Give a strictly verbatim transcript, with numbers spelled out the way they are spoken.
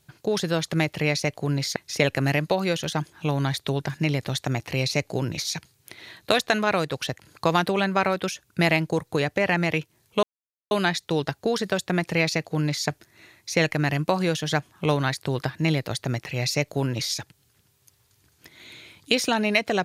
kuusitoista metriä sekunnissa, Selkämeren pohjoisosa lounaistuulta neljätoista metriä sekunnissa. Toistan varoitukset. Kovan tuulen varoitus, Merenkurkku ja Perämeri, lounaistuulta kuusitoista metriä sekunnissa, Selkämeren pohjoisosa lounaistuulta neljätoista metriä sekunnissa. Islannin etelä